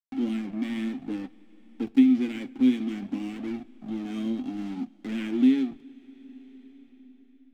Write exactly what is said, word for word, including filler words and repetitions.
like, man, the the things that I put in my body, you know, um, and I live